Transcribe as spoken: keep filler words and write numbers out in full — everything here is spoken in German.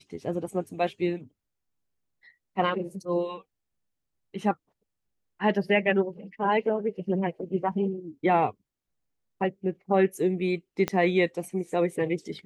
wichtig. Also, dass man zum Beispiel, keine Ahnung, so, ich habe halt das sehr gerne rustikal, glaube ich, dass man halt so die Sachen, ja, halt mit Holz irgendwie detailliert. Das finde ich, glaube ich, sehr wichtig.